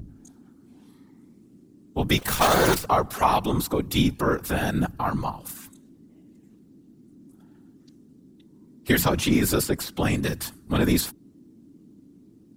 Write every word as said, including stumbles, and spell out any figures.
Well, because our problems go deeper than our mouth. Here's how Jesus explained it. One of these